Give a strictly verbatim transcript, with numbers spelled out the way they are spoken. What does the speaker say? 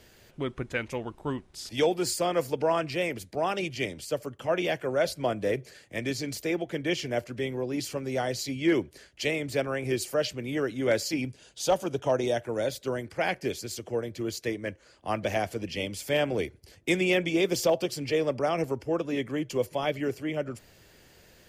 with potential recruits. The oldest son of LeBron James, Bronny James, suffered cardiac arrest Monday and is in stable condition after being released from the I C U. James, entering his freshman year at U S C, suffered the cardiac arrest during practice, this according to a statement on behalf of the James family. In the N B A, the Celtics and Jaylen Brown have reportedly agreed to a five-year, three hundred